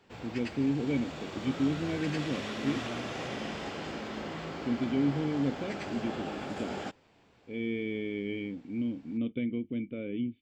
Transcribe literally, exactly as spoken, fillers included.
Porque al que dijo, bueno, si tú usas una red social, ¿sí? Entonces yo uso WhatsApp y YouTube, ya. Eh, no, no tengo cuenta de Instagram.